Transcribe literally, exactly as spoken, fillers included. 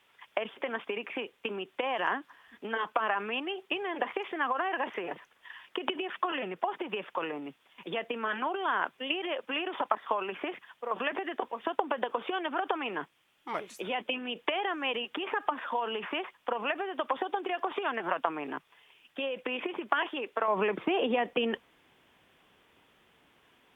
έρχεται να στηρίξει τη μητέρα να παραμείνει ή να ενταχθεί στην αγορά εργασίας. Και τη διευκολύνει. Πώς τη διευκολύνει? Για τη μανούλα πλήρους απασχόλησης προβλέπεται το ποσό των πεντακόσια ευρώ το μήνα. Μάλιστα. Για τη μητέρα μερικής απασχόλησης προβλέπεται το ποσό των τριακόσια ευρώ το μήνα. Και επίσης υπάρχει πρόβλεψη για την